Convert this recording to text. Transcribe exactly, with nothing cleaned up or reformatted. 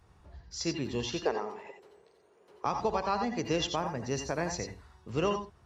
CP Joshi का नाम है। आपको बता दें कि देश भर में जिस तरह से विरोध